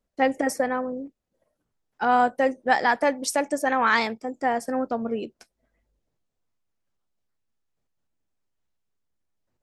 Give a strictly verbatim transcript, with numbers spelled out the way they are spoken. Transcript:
تالتة ثانوي. اه تالت لا لا، تالت مش تالتة ثانوي عام، تالتة ثانوي تمريض.